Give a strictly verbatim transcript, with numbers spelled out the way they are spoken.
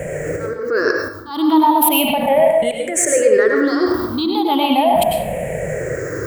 கருங்கலால் செய்யப்பட்ட லிங்க சிலையின் நடுவில் நின்ற நிலையில